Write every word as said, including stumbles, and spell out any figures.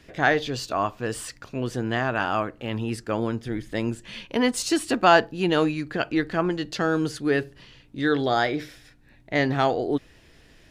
psychiatrist office, closing that out, and he's going through things. And it's just about, you know, you, you're coming to terms with your life and how old